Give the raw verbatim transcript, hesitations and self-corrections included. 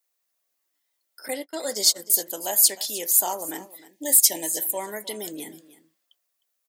Critical editions of the Lesser Key of Solomon list him as a former dominion.